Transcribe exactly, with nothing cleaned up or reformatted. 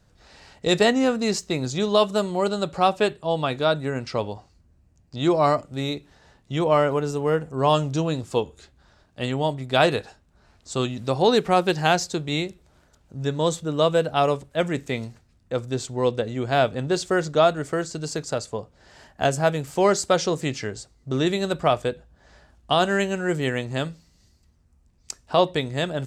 If any of these things, you love them more than the Prophet, oh my God, you're in trouble. You are the, you are, what is the word? Wrongdoing folk. And you won't be guided. So you, the Holy Prophet has to be the most beloved out of everything of this world that you have. In this verse, God refers to the successful as having four special features: believing in the Prophet, honoring and revering him, helping him, and